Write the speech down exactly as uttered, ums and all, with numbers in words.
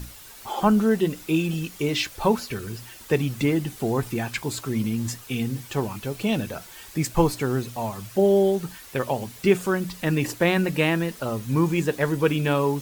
one hundred eighty-ish posters that he did for theatrical screenings in Toronto, Canada. These posters are bold, they're all different, and they span the gamut of movies that everybody knows,